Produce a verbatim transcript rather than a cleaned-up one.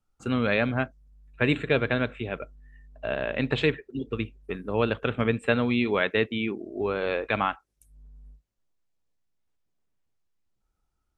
ثانوي ايامها. فدي الفكره اللي بكلمك فيها بقى. آه، انت شايف إيه النقطه دي اللي هو الاختلاف ما بين ثانوي واعدادي وجامعه؟